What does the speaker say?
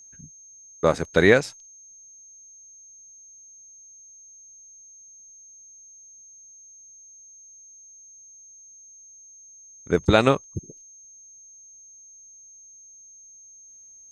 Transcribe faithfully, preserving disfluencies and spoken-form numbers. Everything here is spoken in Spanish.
¿Lo aceptarías? De plano,